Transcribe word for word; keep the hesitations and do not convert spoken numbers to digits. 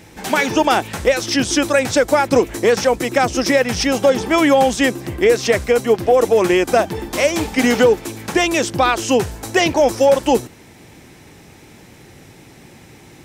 Mais uma, este Citroën C quatro, este é um Picasso G R X dois mil e onze, este é câmbio borboleta, é incrível, tem espaço, tem conforto.